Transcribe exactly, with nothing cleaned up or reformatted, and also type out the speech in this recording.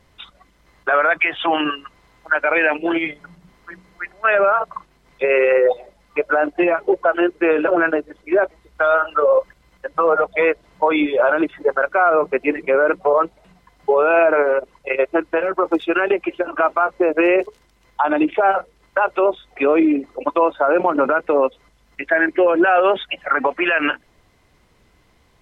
La verdad que es un, una carrera muy, muy, muy nueva, eh, que plantea justamente una necesidad que se está dando en todo lo que es hoy análisis de mercado, que tiene que ver con poder eh, tener profesionales que sean capaces de analizar datos, que hoy, como todos sabemos, los datos están en todos lados y se recopilan